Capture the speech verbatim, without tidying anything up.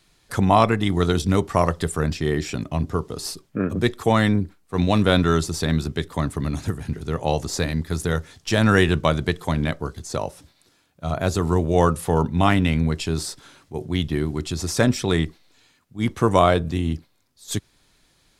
commodity where there's no product differentiation on purpose. Mm-hmm. A Bitcoin from one vendor is the same as a Bitcoin from another vendor. They're all the same because they're generated by the Bitcoin network itself uh, as a reward for mining, which is what we do, which is essentially we provide the